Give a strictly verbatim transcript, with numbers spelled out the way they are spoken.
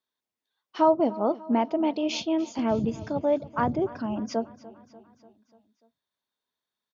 However, mathematicians have discovered other kinds of